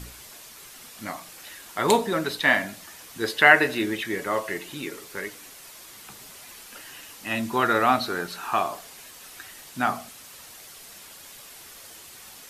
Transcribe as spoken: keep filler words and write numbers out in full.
Now, I hope you understand the strategy which we adopted here, correct? And got our answer as half. Now,